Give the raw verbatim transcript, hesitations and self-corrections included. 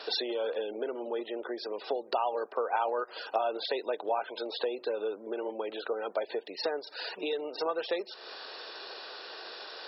to see a, a minimum wage increase of a full dollar per hour. Uh, in a state like Washington State, uh, the minimum wage is going up by fifty cents. In some other states,